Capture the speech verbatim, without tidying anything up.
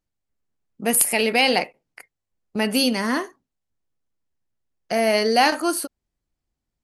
بس خلي بالك. مدينة، ها؟ آه لاغوس.